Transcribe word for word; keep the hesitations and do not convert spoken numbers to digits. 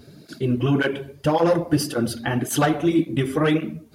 Included taller pistons and slightly differing